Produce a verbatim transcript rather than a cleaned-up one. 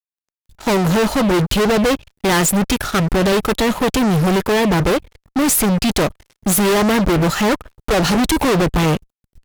সংঘৰ্ষ বৃদ্ধিৰ বাবে ৰাজনীতিক সাম্প্ৰদায়িকতাৰ সৈতে মিহলি কৰাৰ বাবে মই চিন্তিত যিয়ে আমাৰ ব্যৱসায়ক প্ৰভাৱিত কৰিব পাৰে।